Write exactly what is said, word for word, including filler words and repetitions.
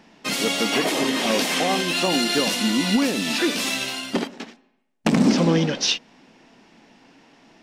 With the victory of Hwang Song-kyung, you win. その命